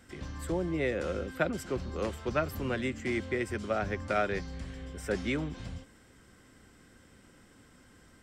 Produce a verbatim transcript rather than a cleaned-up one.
Сьогодні фермерське господарство налічує п'ятдесят два гектари садів.